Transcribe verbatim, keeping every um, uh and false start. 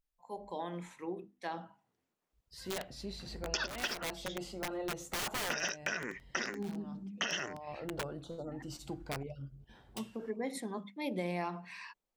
con frutta. Sì, sì, sì, secondo me adesso che si va nell'estate è un ottimo dolce, non ti stucca via. Oh, potrebbe essere un'ottima idea.